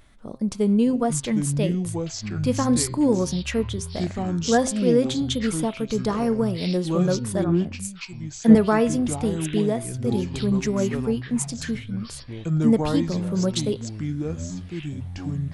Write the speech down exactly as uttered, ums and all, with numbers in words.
into the new Western the states, new Western to found states. schools and churches there, lest religion should be suffered to die away in those remote settlements, and the rising states be less fitted to enjoy free institutions and the people from which they